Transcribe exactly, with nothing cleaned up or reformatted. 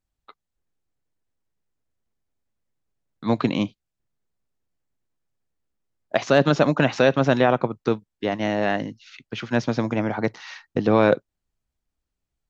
ممكن ايه؟ احصائيات مثلا، ممكن احصائيات مثلا ليها علاقه بالطب يعني. يعني في- بشوف ناس مثلا ممكن يعملوا حاجات اللي هو